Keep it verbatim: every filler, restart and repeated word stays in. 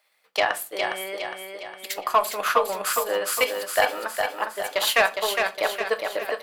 gas, gas, gas, gas. konsumtionssyften, att vi ska köpa olika produkter för